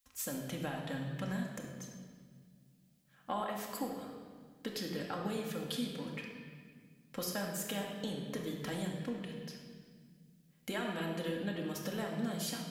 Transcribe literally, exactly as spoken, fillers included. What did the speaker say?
Sen till världen på nätet. A F K betyder Away from Keyboard. På svenska inte vid tangentbordet. Det använder du när du måste lämna en chatt